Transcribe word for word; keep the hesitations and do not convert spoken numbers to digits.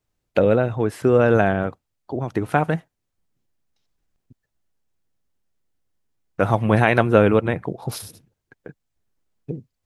Tớ là hồi xưa là cũng học tiếng Pháp đấy. Tớ học mười hai năm rồi luôn đấy, cũng không.